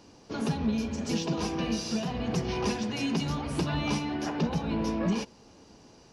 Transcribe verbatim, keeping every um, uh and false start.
Заметите, что-то исправить. Каждый идет своей тропой.